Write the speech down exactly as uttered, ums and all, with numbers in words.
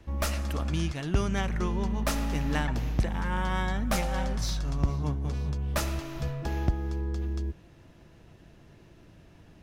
Tu amiga lo narró en la montaña al sol.